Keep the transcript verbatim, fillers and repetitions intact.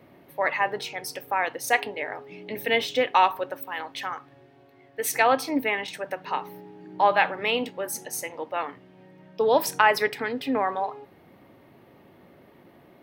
before it had the chance to fire the second arrow and finished it off with the final chomp. The skeleton vanished with a puff. All that remained was a single bone. The wolf's eyes returned to normal